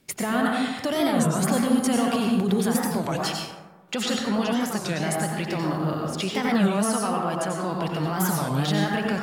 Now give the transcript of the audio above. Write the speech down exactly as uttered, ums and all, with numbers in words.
strán, ktoré nás nasledujúce roky budú zastupovať. Čo všetko môže v podstate nastať pri tom sčítavaní hlasov alebo aj celkovo pri tom hlasovaní, že napríklad